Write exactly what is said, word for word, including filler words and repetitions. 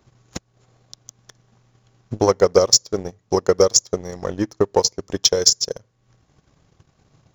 благодарственный благодарственные молитвы после причастия